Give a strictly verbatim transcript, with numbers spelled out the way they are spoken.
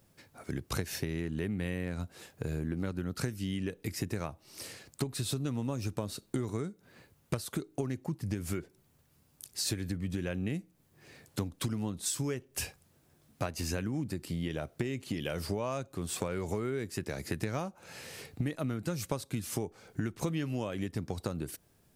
le préfet, les maires, euh, le maire de notre ville, et cetera. Donc ce sont des moments, je pense, heureux, parce qu'on écoute des vœux. C'est le début de l'année, donc tout le monde souhaite, pas des saluts, qu'il y ait la paix, qu'il y ait la joie, qu'on soit heureux, et cetera, et cetera. Mais en même temps, je pense qu'il faut, le premier mois, il est important de